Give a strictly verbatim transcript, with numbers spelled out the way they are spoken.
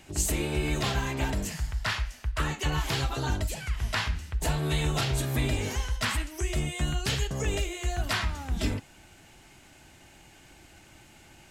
See what I got, I got a hell of a lot. Tell me what you feel, is it real, is it real? You